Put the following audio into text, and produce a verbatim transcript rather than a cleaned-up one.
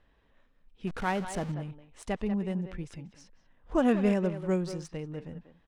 he cried suddenly, stepping within the precincts. "What a vale of roses they live in!